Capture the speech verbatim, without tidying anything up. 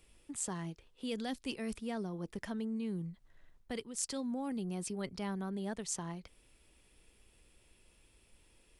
Inside, he had left the earth yellow with the coming noon, but it was still morning as he went down on the other side.